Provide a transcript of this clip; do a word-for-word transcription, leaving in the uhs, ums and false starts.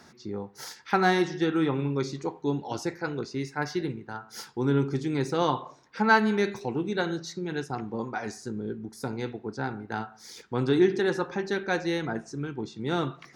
지요. 하나의 주제로 엮는 것이 조금 어색한 것이 사실입니다. 오늘은 그 중에서 하나님의 거룩이라는 측면에서 한번 말씀을 묵상해 보고자 합니다. 먼저 일 절에서 팔 절까지의 말씀을 보시면